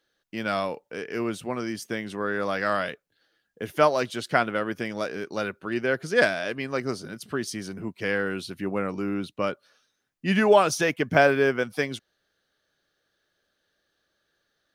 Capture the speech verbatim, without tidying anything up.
you know, it, it was one of these things where you're like, all right, it felt like just kind of everything let it, let it breathe there. Cause yeah, I mean, like, listen, it's preseason. Who cares if you win or lose, but you do want to stay competitive and things